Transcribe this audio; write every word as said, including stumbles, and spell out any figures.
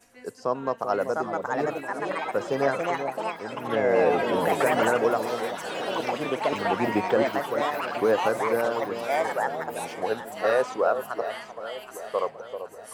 اتصنت على باب اتصنت على باب المدير، المدير فسمع فسمع ان المكالمه اللي انا بقول عليها دي المدير بيتكلم ان المدير بيتكلم شويه فزه ومش مهم، قاس وقام ضربه.